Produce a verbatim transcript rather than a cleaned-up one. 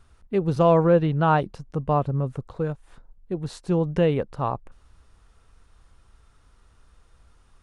It was already night at the bottom of the cliff. It was still day at top.